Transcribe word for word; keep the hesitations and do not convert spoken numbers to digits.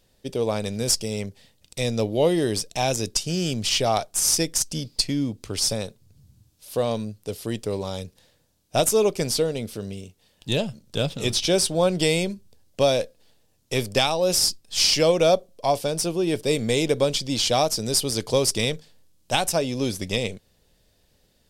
free throw line in this game, and the Warriors as a team shot sixty-two percent from the free throw line. That's a little concerning for me. Yeah, definitely. It's just one game, but if Dallas showed up offensively, if they made a bunch of these shots and this was a close game, that's how you lose the game.